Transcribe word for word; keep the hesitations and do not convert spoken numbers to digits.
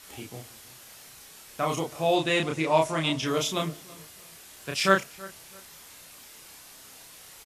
people. That was what Paul did with the offering in Jerusalem. The church